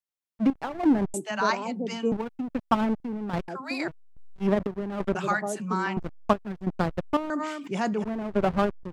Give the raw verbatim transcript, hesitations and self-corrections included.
the elements that, that I had I been working to fine tune in my career. You had to win over the, the hearts and minds of partners inside the firm. You had to win over the hearts of